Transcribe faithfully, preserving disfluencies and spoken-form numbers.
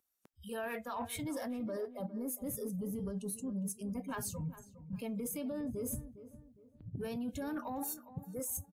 Here, the option is enable. That means this is visible to students in the classroom. You can disable this when you turn off this